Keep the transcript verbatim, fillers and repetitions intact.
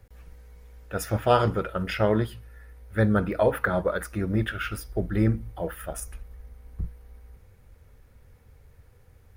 Das Verfahren wird anschaulich, wenn man die Aufgabe als geometrisches Problem auffasst.